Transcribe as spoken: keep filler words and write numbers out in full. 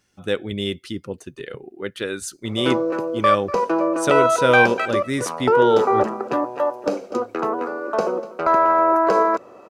that we need people to do, which is we need, you know, so and so, like these people.